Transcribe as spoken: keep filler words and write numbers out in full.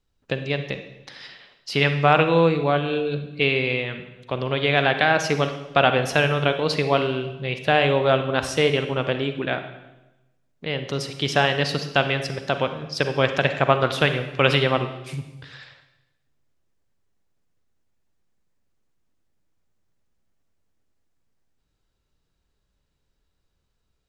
pendiente. Sin embargo, igual eh, cuando uno llega a la casa, igual para pensar en otra cosa, igual me distraigo, veo alguna serie, alguna película. Eh, Entonces quizás en eso también se me está, po- se me puede estar escapando el sueño, por así llamarlo.